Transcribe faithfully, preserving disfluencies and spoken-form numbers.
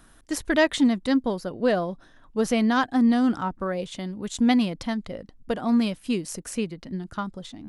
This production of dimples at will was a not unknown operation which many attempted, but only a few succeeded in accomplishing.